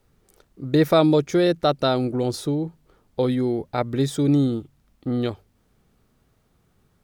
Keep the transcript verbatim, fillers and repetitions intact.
Befa mocoe tata ngluansu oyu ablisu ni nyo.